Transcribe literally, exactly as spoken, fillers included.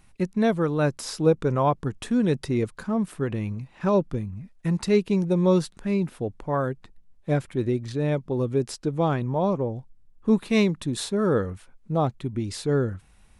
It never lets slip an opportunity of comforting, helping, and taking the most painful part, after the example of its divine model, who came to serve, not to be served.